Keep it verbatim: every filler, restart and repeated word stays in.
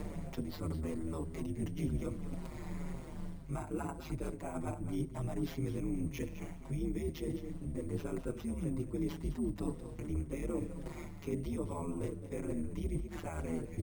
di Sordello e di Virgilio, ma là si trattava di amarissime denunce, qui invece dell'esaltazione di quell'istituto, l'impero, che Dio volle per indirizzare